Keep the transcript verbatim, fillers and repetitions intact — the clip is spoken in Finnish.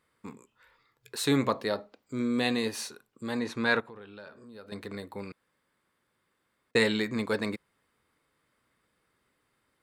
sympatiat menis, menis Merkurille jotenkin niin kuin, teille, niin kuin etenkin